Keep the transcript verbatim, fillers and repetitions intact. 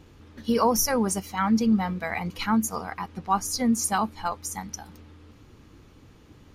He also was a founding member and counselor at the Boston Self-Help Center.